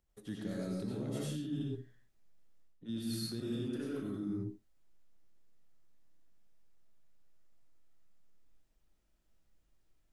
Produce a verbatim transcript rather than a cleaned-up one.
de casa. Então, eu acho que isso bem tranquilo.